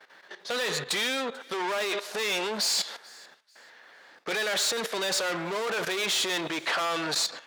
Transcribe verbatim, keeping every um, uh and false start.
sometimes do the right things, but in our sinfulness, our motivation becomes